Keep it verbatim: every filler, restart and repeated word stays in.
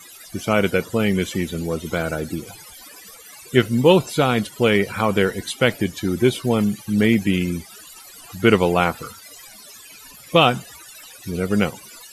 decided that playing this season was a bad idea. If both sides play how they're expected to, this one may be a bit of a laugher. But you never know.